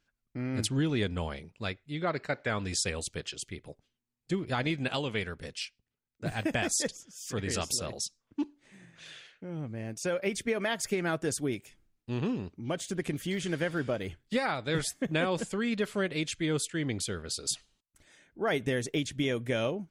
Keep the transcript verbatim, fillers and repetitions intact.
Mm. It's really annoying. Like, you got to cut down these sales pitches, people. Do I need an elevator pitch at best for these upsells? Oh, man. So H B O Max came out this week. Mm-hmm. Much to the confusion of everybody. Yeah, there's now three different H B O streaming services. Right. There's H B O Go,